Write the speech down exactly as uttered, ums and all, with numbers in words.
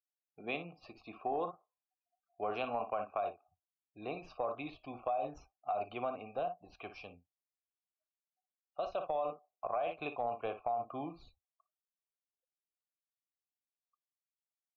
Win sixty-four version one point five. Links for these two files are given in the description. First of all, right click on Platform Tools.